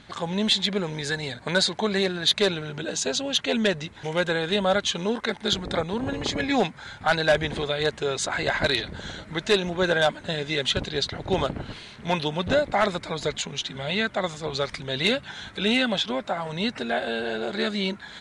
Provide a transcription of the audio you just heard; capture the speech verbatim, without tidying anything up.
قومني مش نجيب لهم ميزانيه، والناس الكل هي الاشكال بالاساس هو اشكال مادي. المبادره هذه ما راتش النور، كانت نجم ترى النور مش من اليوم عندنا لاعبين في وضعيات صحيه حرجه، وبالتالي المبادره اللي عملناها هذه مشات رئاسه الحكومه منذ مده، تعرضت على وزاره الشؤون الاجتماعيه، تعرضت على وزاره الماليه، اللي هي مشروع تعاونيه الرياضيين.